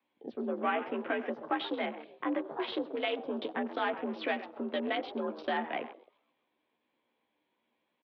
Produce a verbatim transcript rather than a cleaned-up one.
This was a writing process questionnaire and the questions relating to anxiety and stress from the Mental North Survey.